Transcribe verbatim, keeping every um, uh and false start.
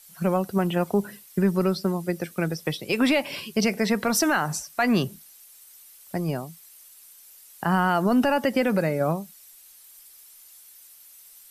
varoval tu manželku, že by v budoucnu mohl být trošku nebezpečný. Jakože je řekl, takže prosím vás, paní, paní jo. A on teda teď je dobrý, jo.